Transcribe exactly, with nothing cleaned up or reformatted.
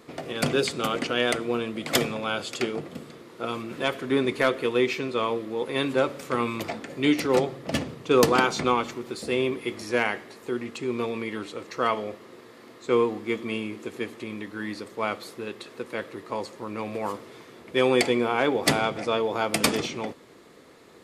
and this notch. I added one in between the last two. Um, after doing the calculations, I will end up from neutral to the last notch with the same exact thirty-two millimeters of travel. So it will give me the fifteen degrees of flaps that the factory calls for, no more. The only thing that I will have is I will have an additional